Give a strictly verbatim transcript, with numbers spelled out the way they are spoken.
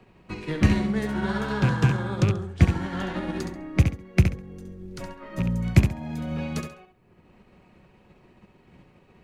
Can we make love tonight?